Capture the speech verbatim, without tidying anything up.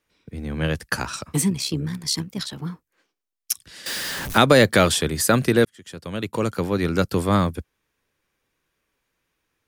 והיא אומרת ככה. איזה נשימה, נשמתי עכשיו, וואו. אבא יקר שלי, שמתי לב, כשאתה אומר לי כל הכבוד ילדה טובה,